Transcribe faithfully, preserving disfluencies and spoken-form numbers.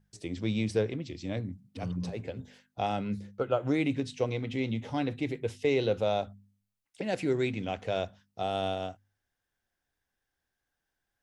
listings, we use the images, you know, we have mm-hmm. them taken, um, but like really good, strong imagery, and you kind of give it the feel of a, you know, if you were reading like a, uh,